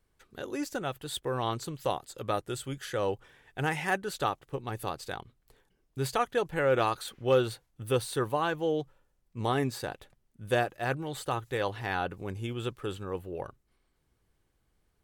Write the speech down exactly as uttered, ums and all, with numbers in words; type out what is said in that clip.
at least enough to spur on some thoughts about this week's show, and I had to stop to put my thoughts down. The Stockdale Paradox was the survival mindset that Admiral Stockdale had when he was a prisoner of war.